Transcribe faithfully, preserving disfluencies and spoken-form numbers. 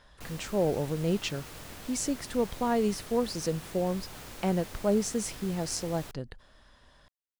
control over nature, he seeks to apply these forces in forms and at places he has selected.